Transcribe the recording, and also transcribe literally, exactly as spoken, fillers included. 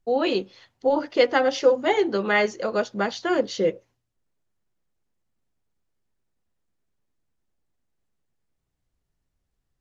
Fui porque tava chovendo, mas eu gosto bastante.